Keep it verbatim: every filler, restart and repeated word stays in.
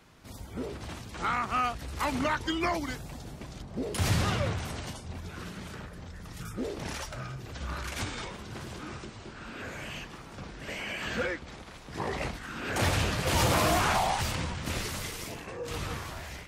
Uh-huh. I'm locked and loaded. Hey.